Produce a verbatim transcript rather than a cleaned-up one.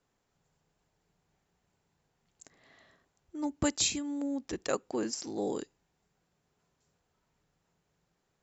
ну почему ты такой злой